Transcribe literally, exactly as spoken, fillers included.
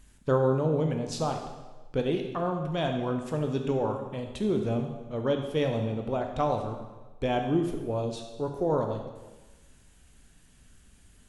There were no women in sight, but eight armed men were in front of the door, and two of them, a red Phelan and a black Tolliver, bad roof it was, were quarreling.